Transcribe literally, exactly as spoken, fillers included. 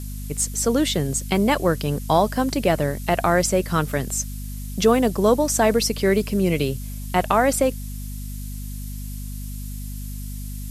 It's solutions and networking all come together at R S A Conference. Join a global cybersecurity community at R S A